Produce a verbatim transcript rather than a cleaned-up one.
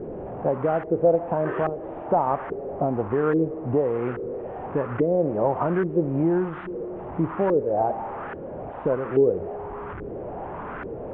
that God's prophetic time clock stopped on the very day that Daniel, hundreds of years before that, said it would.